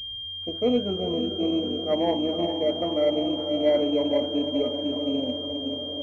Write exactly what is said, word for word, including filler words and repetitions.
که خیلی جزء این تمامی اون که اصلا معنی دیگر یا ماده بیاد توی